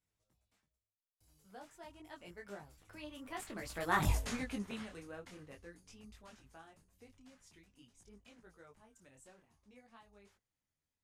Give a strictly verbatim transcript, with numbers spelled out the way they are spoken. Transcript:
Volkswagen of Inver Grove, creating customers for life. We are conveniently located at thirteen twenty-five fiftieth Street East in Inver Grove Heights, Minnesota, near Highway